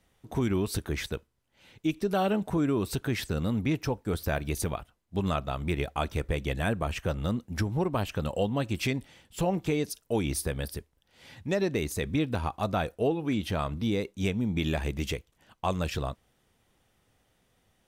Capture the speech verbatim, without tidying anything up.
Kuyruğu sıkıştı. İktidarın kuyruğu sıkıştığının birçok göstergesi var. Bunlardan biri A K P Genel Başkanı'nın Cumhurbaşkanı olmak için son kez oy istemesi. Neredeyse bir daha aday olmayacağım diye yemin billah edecek. Anlaşılan